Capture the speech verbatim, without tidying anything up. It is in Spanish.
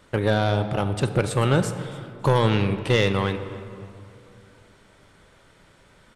carga para muchas personas con que noventa